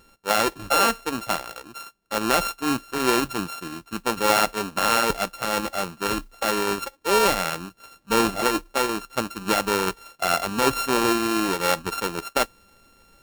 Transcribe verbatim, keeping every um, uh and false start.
right? Oftentimes, unless through free agency, people go out and buy a ton of great players, and those great players come together uh, emotionally, and they have the same respect